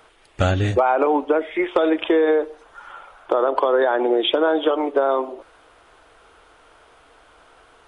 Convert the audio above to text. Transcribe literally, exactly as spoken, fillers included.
بله. و الان حدود سی ساله که دارم کارهای انیمیشن انجام میدم.